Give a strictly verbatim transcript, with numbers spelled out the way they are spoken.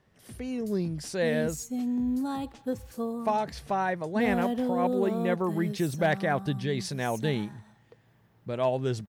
Feeling says like before, Fox five Atlanta probably never reaches back out to Jason Aldean. But all this